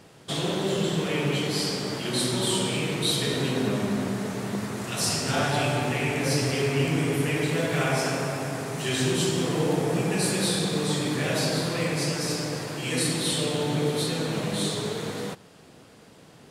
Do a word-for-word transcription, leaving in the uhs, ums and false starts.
Somos os doentes e os possuídos perguntam. A cidade inteira se reuniu em frente da casa. Jesus curou muitas pessoas de diversas doenças e expulsou muitos demônios.